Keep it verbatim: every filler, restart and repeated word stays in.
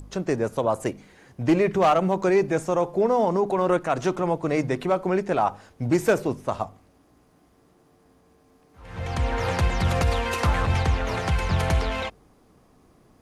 देशवासी दिल्ली ठू आरंभ कर देशर कोण अनुकोणर कार्यक्रम को नहीं देखा मिलता विशेष उत्साह।